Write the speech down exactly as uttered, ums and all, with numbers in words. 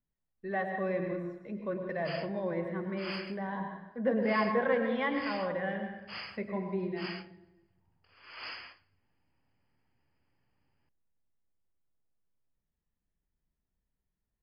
las podemos encontrar como esa mezcla, donde antes reñían, ahora se combinan.